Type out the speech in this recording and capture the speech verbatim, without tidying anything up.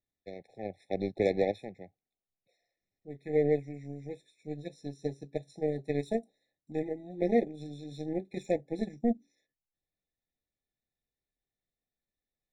Et après, on fera d'autres collaborations, tu vois. Ok, ouais, ouais, je, je- je vois ce que tu veux dire, c'est c'est assez pertinent et intéressant. Mais ma- Manel, j'ai j'ai- j'ai une autre question à te poser, du coup.